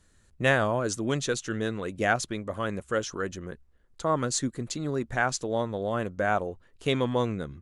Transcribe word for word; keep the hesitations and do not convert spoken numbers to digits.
Now, as the Winchester men lay gasping behind the fresh regiment, Thomas, who continually passed along the line of battle, came among them,